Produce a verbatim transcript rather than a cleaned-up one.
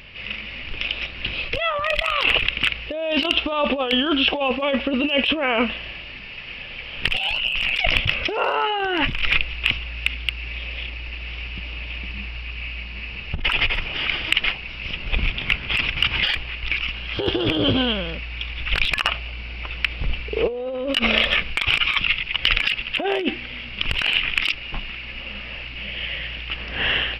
No, I'm not! Hey, that's foul play. You're disqualified for the next round. Ah! Oh. Hey!